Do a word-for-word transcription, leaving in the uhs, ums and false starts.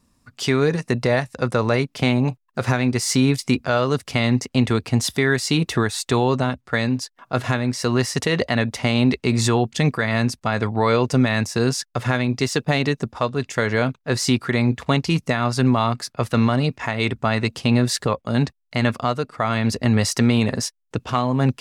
procured the death of the late king of having deceived the Earl of Kent into a conspiracy to restore that prince, of having solicited and obtained exorbitant grants by the royal demances, of having dissipated the public treasure, of secreting twenty thousand marks of the money paid by the King of Scotland, and of other crimes and misdemeanours. The Parliament